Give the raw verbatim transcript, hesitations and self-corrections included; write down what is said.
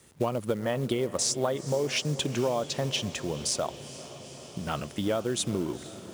One of the men gave a slight motion to draw attention to himself. None of the others moved.